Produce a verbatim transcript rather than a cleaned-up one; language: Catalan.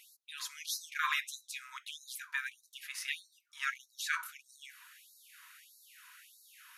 Els murs realitzats amb motllures de pedra artificial i arrebossat vermell.